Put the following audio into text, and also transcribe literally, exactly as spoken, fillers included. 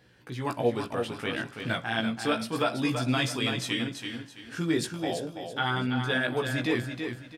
because you weren't always a personal trainer. No. Um, so that's what that leads nicely into who is Paul and uh, what does he do?